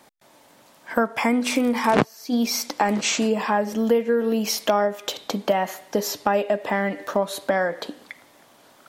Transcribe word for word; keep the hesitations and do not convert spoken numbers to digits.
Her pension has ceased and she has literally starved to death despite apparent prosperity.